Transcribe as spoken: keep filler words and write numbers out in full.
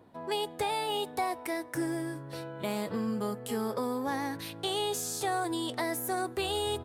見ていたかくれんぼ今日は一緒に遊び